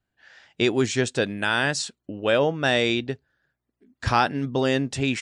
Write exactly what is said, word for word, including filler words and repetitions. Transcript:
It was just a nice, well-made cotton blend t-shirt